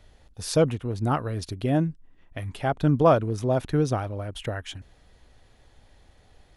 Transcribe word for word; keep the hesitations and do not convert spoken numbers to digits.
The subject was not raised again, and Captain Blood was left to his idle abstraction.